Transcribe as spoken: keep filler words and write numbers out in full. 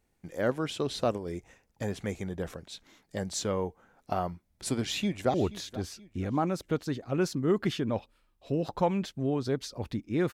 ever so subtly, and it's making a difference. And so, um, so there's huge value. Des Ehemannes plötzlich alles Mögliche noch hochkommt, wo selbst auch die Ehe